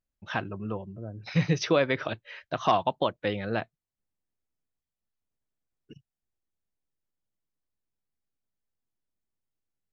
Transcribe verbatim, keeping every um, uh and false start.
ขันหลวมๆไปก่อนช่วยไปก่อนตะขอก็ปลดไปอย่างนั้นแหละ